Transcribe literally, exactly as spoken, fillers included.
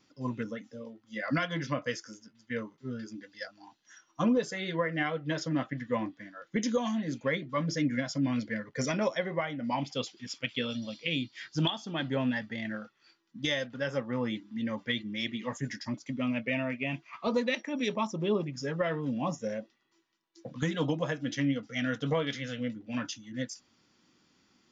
a little bit late though. Yeah, I'm not going to use my face because the video really isn't going to be that long. I'm going to say right now, do not summon on Future Gohan banner. Future Gohan is great, but I'm saying do not summon on his banner because I know everybody in the mom still is speculating like, hey, Zamasu might be on that banner. Yeah, but that's a really, you know, big maybe. Or Future Trunks could be on that banner again. I was like, that could be a possibility because everybody really wants that. Because, you know, Global has been changing up banners. They're probably going to change like maybe one or two units.